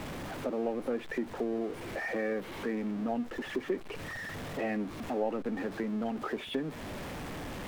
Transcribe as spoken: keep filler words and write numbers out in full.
but a lot of those people have been non-Pacific, and a lot of them have been non-Christian.